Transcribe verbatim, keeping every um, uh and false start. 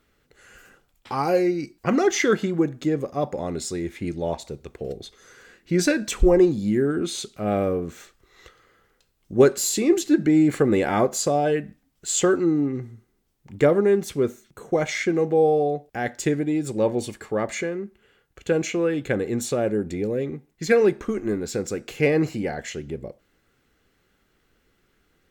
I, I'm not sure he would give up, honestly, if he lost at the polls. He's had twenty years of what seems to be, from the outside, certain governance with questionable activities, levels of corruption, potentially, kind of insider dealing. He's kind of like Putin in a sense. Like, can he actually give up?